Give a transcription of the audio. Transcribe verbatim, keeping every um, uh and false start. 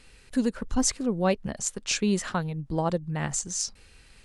Through the crepuscular whiteness, the trees hung in blotted masses.